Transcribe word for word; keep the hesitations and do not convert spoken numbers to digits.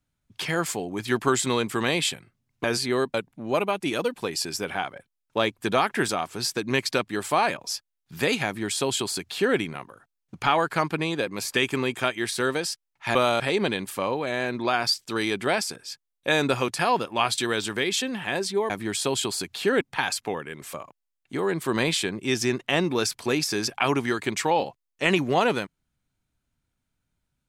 careful with your personal information. As your, but what about the other places that have it? Like the doctor's office that mixed up your files. They have your social security number. The power company that mistakenly cut your service have uh, payment info and last three addresses. And the hotel that lost your reservation has your, have your social security passport info. Your information is in endless places out of your control. Any one of them